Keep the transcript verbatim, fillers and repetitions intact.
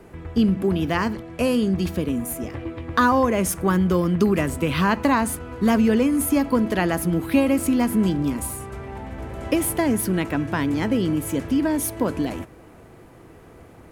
impunidad e indiferencia. Ahora es cuando Honduras deja atrás la violencia contra las mujeres y las niñas. Esta es una campaña de Iniciativa Spotlight.